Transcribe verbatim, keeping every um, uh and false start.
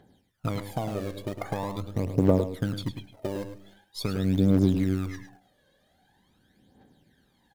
I found a little crowd of about twenty people surrounding the huge